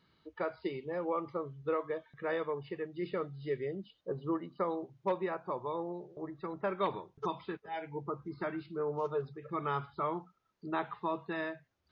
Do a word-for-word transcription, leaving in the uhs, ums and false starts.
komunikacyjne, łącząc drogę krajową siedemdziesiąt dziewięć z ulicą powiatową, ulicą Targową. Po przetargu podpisaliśmy umowę z wykonawcą na kwotę